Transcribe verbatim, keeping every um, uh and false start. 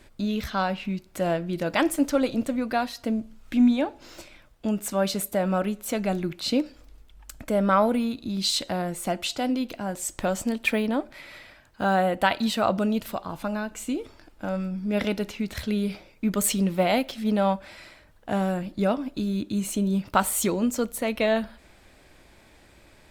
Ich habe heute wieder einen ganz tollen Interviewgast bei mir. Und zwar ist es der Maurizio Gallucci. Der Mauri ist äh, selbstständig als Personal Trainer. Äh, das war er aber nicht von Anfang an. Ähm, wir reden heute ein bisschen über seinen Weg, wie er äh, ja, in, in seine Passion sozusagen